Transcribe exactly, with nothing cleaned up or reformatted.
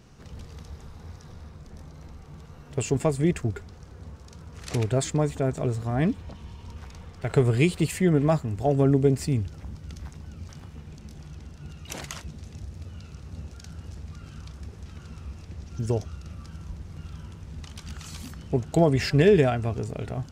Das schon fast wehtut. So, das schmeiße ich da jetzt alles rein. Da können wir richtig viel mit machen. Brauchen wir nur Benzin. So. Und guck mal, wie schnell der einfach ist, Alter.